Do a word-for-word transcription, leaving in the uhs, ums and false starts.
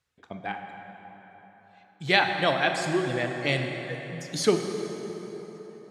come back. Yeah, no, absolutely, man, and, uh, so